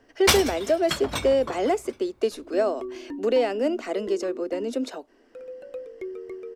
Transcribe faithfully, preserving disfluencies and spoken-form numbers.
흙을 만져봤을 때 말랐을 때 이때 주고요. 물의 양은 다른 계절보다는 좀 적.